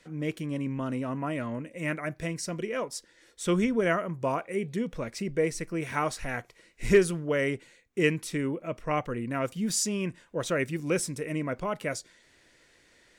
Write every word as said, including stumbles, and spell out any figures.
making any money on my own, and I'm paying somebody else. So he went out and bought a duplex. He basically house hacked his way into a property. Now, if you've seen, or sorry, if you've listened to any of my podcasts,